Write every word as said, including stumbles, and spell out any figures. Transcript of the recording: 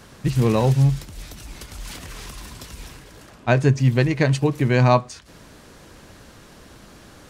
Nicht nur laufen. Alternativ, wenn ihr kein Schrotgewehr habt,